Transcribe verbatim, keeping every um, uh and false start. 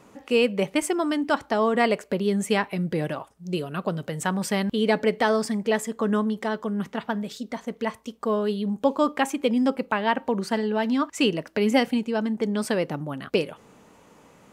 que desde ese momento hasta ahora la experiencia empeoró. Digo, ¿no? Cuando pensamos en ir apretados en clase económica con nuestras bandejitas de plástico y un poco casi teniendo que pagar por usar el baño, sí, la experiencia definitivamente no se ve tan buena. Pero